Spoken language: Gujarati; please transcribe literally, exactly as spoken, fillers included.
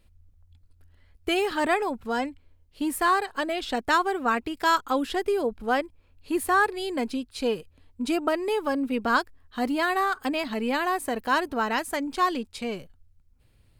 તે હરણ ઉપવન, હિસાર અને શતાવર વાટિકા ઔષધિ ઉપવન, હિસારની નજીક છે, જે બંને વન વિભાગ, હરિયાણા અને હરિયાણા સરકાર દ્વારા સંચાલિત છે.